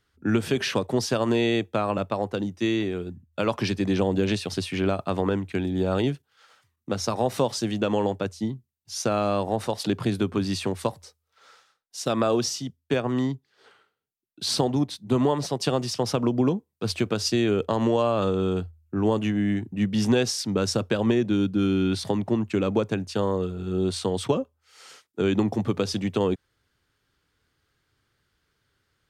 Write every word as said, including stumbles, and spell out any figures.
le fait que je sois concerné par la parentalité, euh, alors que j'étais déjà engagé sur ces sujets-là avant même que Lily arrive, bah, ça renforce évidemment l'empathie, ça renforce les prises de position fortes. Ça m'a aussi permis, sans doute, de moins me sentir indispensable au boulot, parce que passer euh, un mois euh, loin du, du business, bah, ça permet de, de se rendre compte que la boîte, elle tient euh, sans soi, euh, et donc on peut passer du temps avec